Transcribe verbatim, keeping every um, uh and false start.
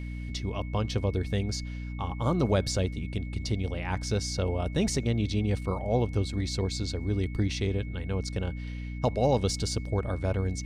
to a bunch of other things uh, on the website that you can continually access. So uh, thanks again, Eugenia, for all of those resources. I really appreciate it, and I know it's going to help all of us to support our veterans